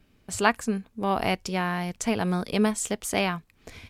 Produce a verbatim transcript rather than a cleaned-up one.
slagsen, hvor at jeg taler med Emma Slepsager.